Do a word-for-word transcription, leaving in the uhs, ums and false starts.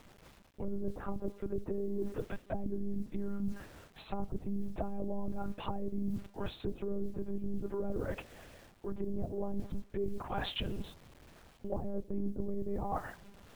One of the topics for the day is the Pythagorean theorem, Socrates' dialogue on piety, or Cicero's divisions of rhetoric. We're getting at life's big questions. Why are things the way they are?